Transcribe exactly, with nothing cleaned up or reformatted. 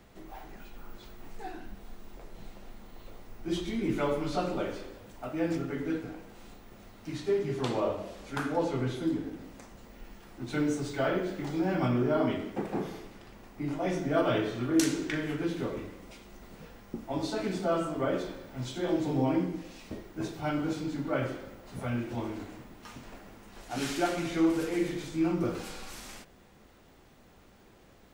This genie fell from a satellite at the end of the Big Dipper. He stayed here for a while, drew water over his finger. Returned to the skies, he was an airman with the army. He lighted the Allies as a radio, radio disc jockey. On the second star to the right, and straight on until morning, this pan glistened too bright to find it morning. And as Jackie showed, the age is just a number.